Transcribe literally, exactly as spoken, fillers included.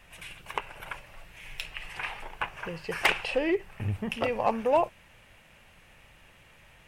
There's just the two new one block.